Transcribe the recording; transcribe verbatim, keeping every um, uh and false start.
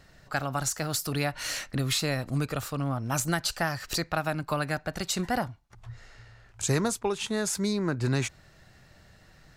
Karlovarského studia, kde už je u mikrofonu a na značkách připraven kolega Petr Čimpera. Přejeme společně s mým dnešním